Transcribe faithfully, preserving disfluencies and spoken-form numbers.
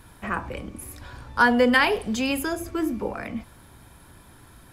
happens. On the night Jesus was born,